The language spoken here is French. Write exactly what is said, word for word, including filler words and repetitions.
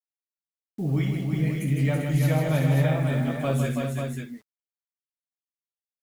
Oui, oui, il y a plusieurs manières de ne pas aimer.